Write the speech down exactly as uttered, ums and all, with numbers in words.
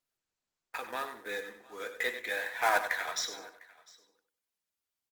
Among them were Edgar Hardcastle.